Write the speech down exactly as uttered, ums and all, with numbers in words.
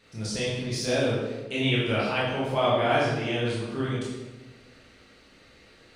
And the same can be said of any of the high-profile guys that Indiana's recruiting